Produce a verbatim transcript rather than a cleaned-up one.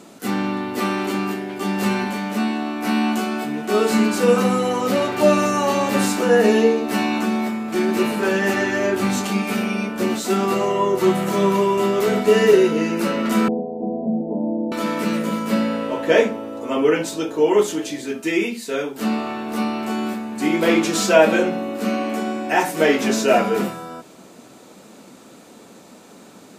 Because he turned upon a sleigh, and the fairies keep us over for a day. Okay, and then we're into the chorus, which is a D, so D major seven, F major seven,